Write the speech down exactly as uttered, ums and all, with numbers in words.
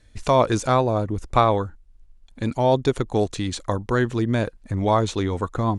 Thought is allied with power. In all difficulties are bravely met and wisely overcome.